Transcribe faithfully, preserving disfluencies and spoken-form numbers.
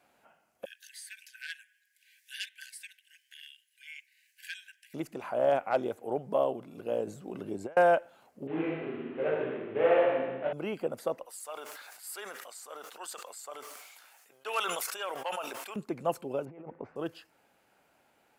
تكلفة الحياة عالية في أوروبا، والغاز والغذاء والثلاثة الإبداع. أمريكا نفسها تأثرت، الصين اتأثرت، روسيا اتأثرت. الدول النفطية ربما اللي بتنتج نفط وغاز هي اللي ما اتأثرتش.